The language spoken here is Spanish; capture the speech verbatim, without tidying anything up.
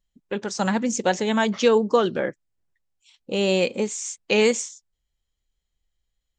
el personaje principal se llama Joe Goldberg. Eh, es, es